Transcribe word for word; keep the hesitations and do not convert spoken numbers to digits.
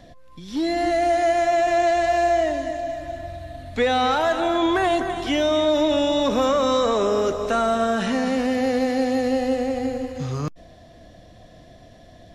ये प्यार में क्यों होता है